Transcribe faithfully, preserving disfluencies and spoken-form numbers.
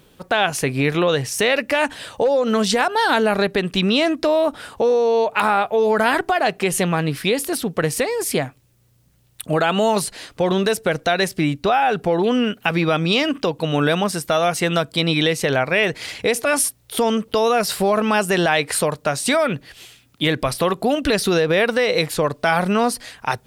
a seguirlo de cerca, o nos llama al arrepentimiento, o a orar para que se manifieste su presencia. Oramos por un despertar espiritual, por un avivamiento, como lo hemos estado haciendo aquí en Iglesia La Red. Estas son todas formas de la exhortación. Y el pastor cumple su deber de exhortarnos a